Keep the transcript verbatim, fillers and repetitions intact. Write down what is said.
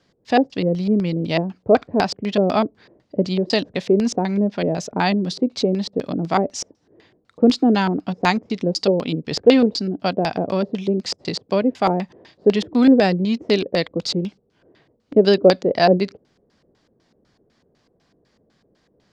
Først vil jeg lige minde jer podcastlyttere om, at I jo selv skal finde sangene på jeres egen musiktjeneste undervejs. Kunstnernavn og sangtitler står i beskrivelsen, og der er også links til Spotify, så det skulle være lige til at gå til. Jeg ved godt, det er lidt